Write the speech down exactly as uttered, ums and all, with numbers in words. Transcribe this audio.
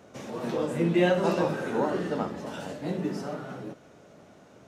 هندي هذا هندي صح؟